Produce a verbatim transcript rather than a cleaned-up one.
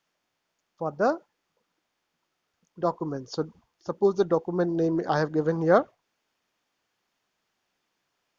for the document. So suppose the document name I have given here,